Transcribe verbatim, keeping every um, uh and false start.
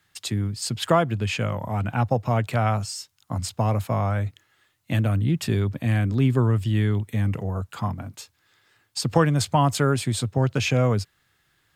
to subscribe to the show on Apple Podcasts, on Spotify, and on YouTube, and leave a review and or comment. Supporting the sponsors who support the show is